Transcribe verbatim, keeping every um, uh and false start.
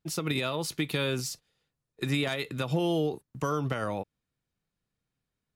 somebody else, because the I, the whole burn barrel